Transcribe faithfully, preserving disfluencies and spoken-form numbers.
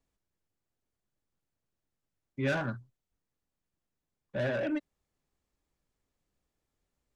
Yani. E, emin